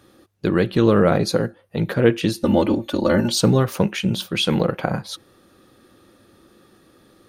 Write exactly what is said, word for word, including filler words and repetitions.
The regularizer encourages the model to learn similar functions for similar tasks.